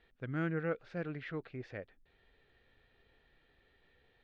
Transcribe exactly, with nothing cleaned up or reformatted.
The murderer sadly shook his head.